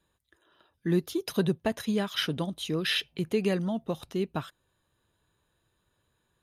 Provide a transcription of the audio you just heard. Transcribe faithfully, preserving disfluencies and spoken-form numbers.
Le titre de patriarche d'Antioche est également porté par